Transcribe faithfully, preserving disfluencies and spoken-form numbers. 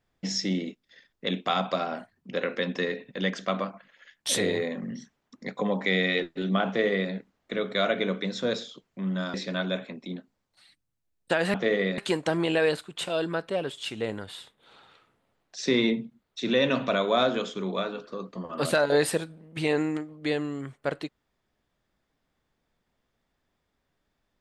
si el Papa, de repente el ex Papa. Sí, Eh, es como que el mate, creo que ahora que lo pienso, es una tradicional de Argentina. ¿sabes a a Mate, quién también le había escuchado el mate? A los chilenos. sí, chilenos, paraguayos, uruguayos, todos toman O sea, mate. debe ser bien, bien particular.